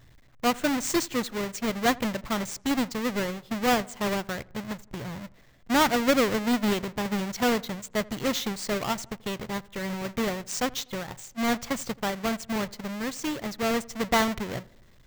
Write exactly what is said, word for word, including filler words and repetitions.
While from the sister's words he had reckoned upon a speedy delivery, he was, however, it must be owned, not a little alleviated by the intelligence that the issue so auspicated after an ordeal of such duress now testified once more to the mercy as well as to the bounty of